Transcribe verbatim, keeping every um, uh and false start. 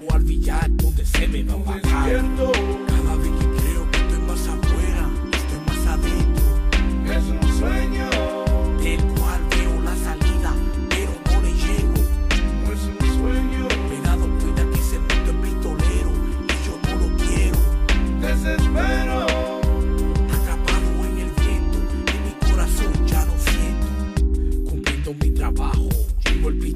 al billar donde se me va a pagar. Cada vez que creo que estoy más afuera, estoy más adentro. Es un sueño del cual veo la salida, pero no le llego. No es un sueño. Me he dado cuenta que ese mundo es pistolero y yo no lo quiero. Desespero. Atrapado en el viento y mi corazón ya lo siento. Cumpliendo mi trabajo, llevo el